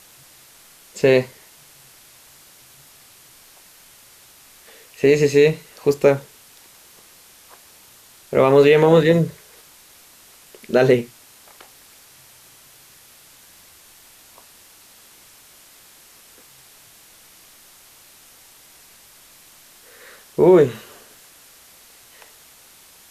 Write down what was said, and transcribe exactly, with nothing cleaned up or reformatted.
Sí, sí, sí, sí, justo. Pero vamos bien, vamos bien. Dale. Uy,